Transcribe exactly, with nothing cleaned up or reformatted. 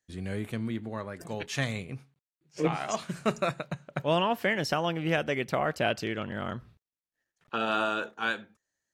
You know, you can be more like gold chain style. Well, in all fairness, how long have you had the guitar tattooed on your arm? Uh, I